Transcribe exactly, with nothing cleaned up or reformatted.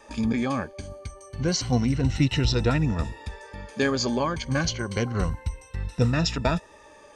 Pima yard. This home even features a dining room. There is a large master bedroom. The master bath